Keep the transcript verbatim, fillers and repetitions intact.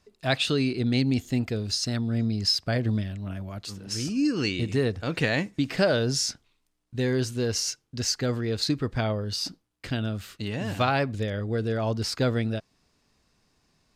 Actually, it made me think of Sam Raimi's Spider-Man when I watched this. Really? It did. Okay. Because there's this discovery of superpowers kind of yeah. vibe there where they're all discovering that